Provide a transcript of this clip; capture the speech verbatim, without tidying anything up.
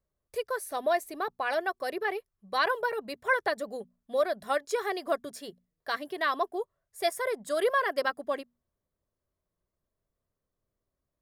ଠିକ ସମୟ ସୀମା ପାଳନ କରିବାରେ ବାରମ୍ବାର ବିଫଳତା ଯୋଗୁଁ ମୋର ଧୈର୍ଯ୍ୟହାନି ଘଟୁଛି, କାହିଁକି ନା ଆମକୁ ଶେଷରେ ଜୋରିମାନା ଦେବାକୁ ପଡ଼ି